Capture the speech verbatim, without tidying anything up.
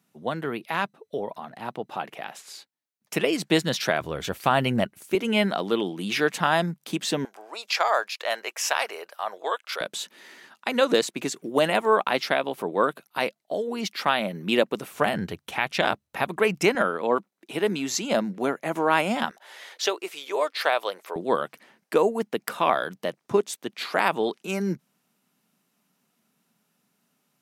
Wondery app or on Apple Podcasts. Today's business travelers are finding that fitting in a little leisure time keeps them recharged and excited on work trips. I know this because whenever I travel for work, I always try and meet up with a friend to catch up, have a great dinner, or hit a museum wherever I am. So if you're traveling for work, go with the card that puts the travel in